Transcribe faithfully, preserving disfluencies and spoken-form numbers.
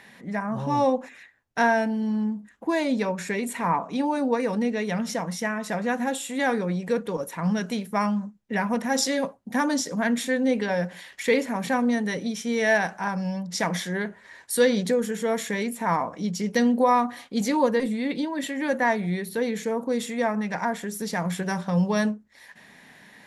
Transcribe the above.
然哦，后嗯会有水草，因为我有那个养小虾，小虾它需要有一个躲藏的地方，然后它是它们喜欢吃那个水草上面的一些嗯小食，所以就是说水草以及灯光以及我的鱼，因为是热带鱼，所以说会需要那个二十四小时的恒温。